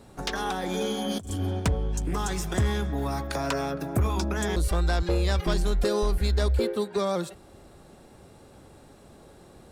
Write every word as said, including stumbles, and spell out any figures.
Nós mesmo a cara do problema. O som da minha voz no teu ouvido é o que tu gosta.